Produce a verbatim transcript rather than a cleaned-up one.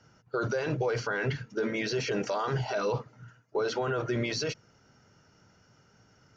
Her then-boyfriend, the musician Thom Hell, was one of the musicians.